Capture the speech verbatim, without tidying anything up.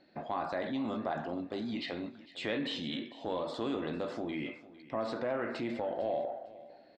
话在英文版中被译成全体或所有人的富裕 （prosperity for all）。